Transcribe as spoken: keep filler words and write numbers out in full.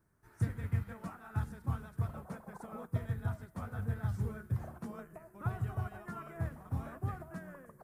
Siente que te guarda las espaldas cuando enfrente solo tienes las espaldas de la suerte.